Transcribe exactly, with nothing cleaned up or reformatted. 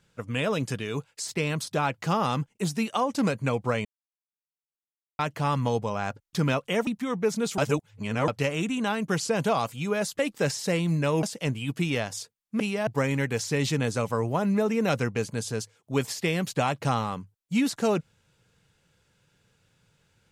of mailing to do, Stamps dot com is the ultimate no-brainer. .com mobile app to mail every pure business with you know up to eighty-nine percent off U S Make the same no and U P S. Make a brainer decision as over one million other businesses with Stamps dot com. Use code